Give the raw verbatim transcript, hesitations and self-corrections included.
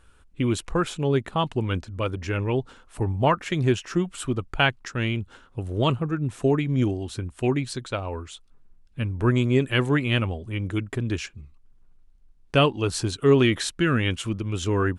He was personally complimented by the general for marching his troops with a pack train of one hundred forty mules in forty-six hours, and bringing in every animal in good condition. Doubtless his early experience with the Missouri